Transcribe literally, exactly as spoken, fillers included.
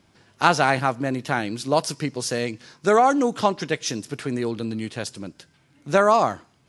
as I have many times, lots of people saying, there are no contradictions between the Old and the New Testament. There are.